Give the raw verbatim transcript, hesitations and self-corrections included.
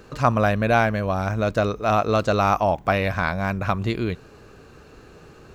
ทำอะไรไม่ได้ไหมวะเราจะเราจะลาออกไปหางานทำที่อื่น